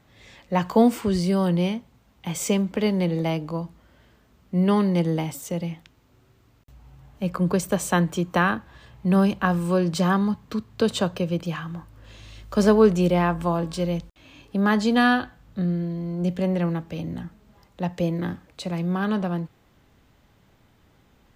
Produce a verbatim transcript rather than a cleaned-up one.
La confusione è sempre nell'ego, non nell'essere. E con questa santità noi avvolgiamo tutto ciò che vediamo. Cosa vuol dire avvolgere? Immagina mh, di prendere una penna. La penna ce l'hai in mano davanti.